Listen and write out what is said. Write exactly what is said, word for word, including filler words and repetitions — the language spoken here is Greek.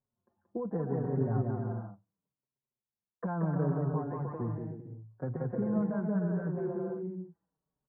Ούτε δεξιά. Κάνοντας λοιπόν εξής, κατευθύνοντας δηλαδή